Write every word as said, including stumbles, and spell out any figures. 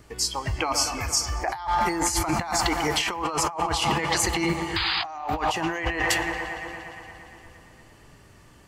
It, so it does, yes. The app is fantastic. It shows us how much electricity uh, was generated